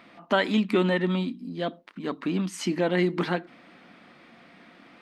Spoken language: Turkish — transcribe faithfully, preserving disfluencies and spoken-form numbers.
Hatta ilk önerimi yap yapayım, sigarayı bırak